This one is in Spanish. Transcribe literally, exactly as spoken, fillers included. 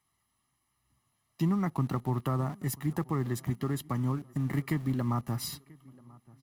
Tiene una contraportada escrita por el escritor español Enrique Vila-Matas.